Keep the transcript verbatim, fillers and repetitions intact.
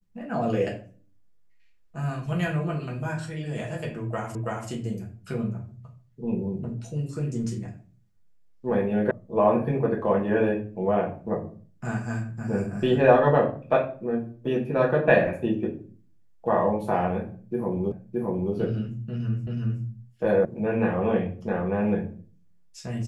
แน่นอนเลยอ่ะอ่าเพราะแนวโน้มมันมันมากขึ้นเรื่อยๆอะถ้าเกิดดูกราฟดูกราฟจริงๆอ่ะคือมันแบบอืมอืมมันพุ่งขึ้นจริงๆอ่ะสมัยนี้มันก็ร้อนขึ้นกว่าแต่ก่อนเยอะเลยผมว่าแบบอ่าฮะอ่าเหมือนฮะอ่าฮะปีที่แล้วก็แบบตะเหมือนปีที่แล้วก็แตะสี่สิบกว่าองศานะที่ผมรู้ที่ผมรู้สึกอือฮึอือฮึอือฮึแต่นั้นหนาวหน่อยหนาวนานหน่อยใช่